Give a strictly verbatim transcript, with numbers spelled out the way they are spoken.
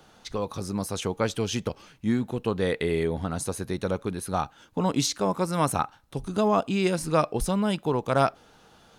石川数正紹介してほしいということで、えー、お話しさせていただくんですが、この石川数正、徳川家康が幼い頃から